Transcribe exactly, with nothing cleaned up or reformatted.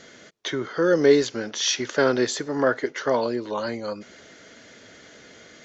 To her amazement, she found a supermarket trolley lying on